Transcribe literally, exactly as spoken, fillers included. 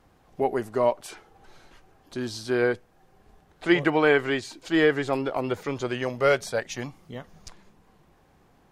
what we've got is uh, three what? double aviaries, three aviaries on the on the front of the young bird section. Yeah.